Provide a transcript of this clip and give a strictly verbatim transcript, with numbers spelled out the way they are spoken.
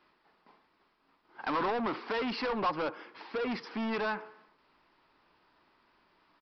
En waarom een feestje? Omdat we feest vieren.